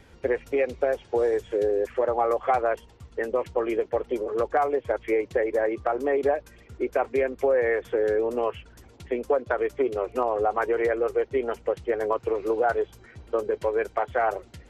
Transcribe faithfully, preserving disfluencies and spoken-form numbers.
trescientas pues eh, fueron alojadas en dos polideportivos locales, Afiaiteira y Palmeira, y también pues eh, unos cincuenta vecinos, ¿no? La mayoría de los vecinos pues tienen otros lugares donde poder pasar